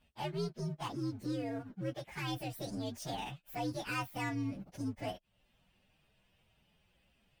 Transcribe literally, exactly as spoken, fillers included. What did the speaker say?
everything that you do with the clients or sit in your chair. So you can ask them, can you put